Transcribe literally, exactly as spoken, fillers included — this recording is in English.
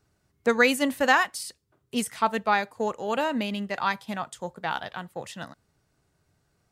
The reason for that is covered by a court order, meaning that I cannot talk about it, unfortunately.